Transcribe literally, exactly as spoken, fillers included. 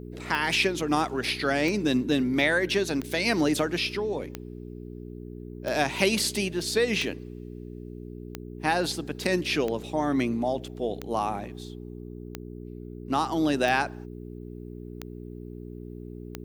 passions are not restrained, then, then marriages and families are destroyed. A hasty decision has the potential of harming multiple lives. Not only that,